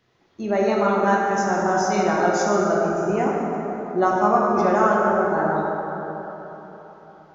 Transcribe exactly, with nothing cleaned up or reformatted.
I veiem el gat que s'arrecera al sol de migdia, la fava pujarà altra vegada.